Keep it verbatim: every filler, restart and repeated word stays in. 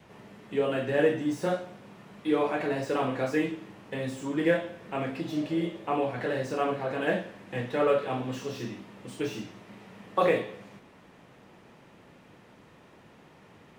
iyo nadaaradiisa iyo waxa kala haysanaa markaasay suuliga ama kitchenkii ama waxa kala haysanaa marka halkan ee toilet ama musqashii musqashii okay